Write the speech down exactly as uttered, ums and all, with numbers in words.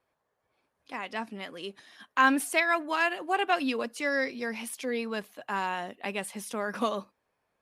Yeah, definitely. Um, Sarah, what what about you? What's your your history with uh I guess historical